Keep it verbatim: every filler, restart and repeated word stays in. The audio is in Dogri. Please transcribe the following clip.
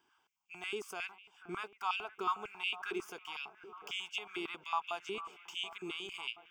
नहीं सर, मैं कल काम नहीं करी सकेआ की जे मेरे बाबा जी ठीक नहीं है।